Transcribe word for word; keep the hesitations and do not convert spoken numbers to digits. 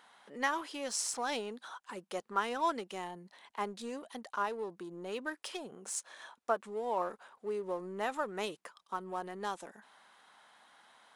Now he is slain, I get my own again, and you and I will be neighbor kings, but war we will never make on one another."